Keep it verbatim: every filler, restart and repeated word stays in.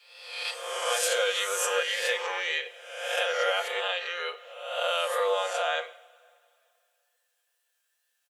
My strategy was to let you take the lead, and draft behind you uh, for a long time.